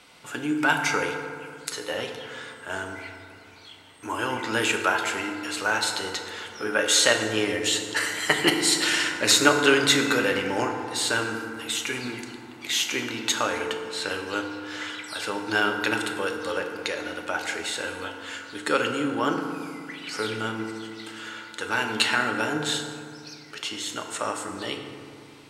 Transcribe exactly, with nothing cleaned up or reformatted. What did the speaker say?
of a new battery today. Um, my old Leisure battery has lasted probably about seven years and it's, it's not doing too good anymore. It's um, extremely, extremely tired, so um, I thought, no, I'm going to have to bite the bullet and get another battery. So uh, we've got a new one from um, Devan Caravans, which is not far from me.